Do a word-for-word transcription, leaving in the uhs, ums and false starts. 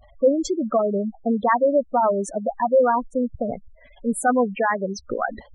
Go into the garden and gather the flowers of the everlasting plant and some of dragon's blood.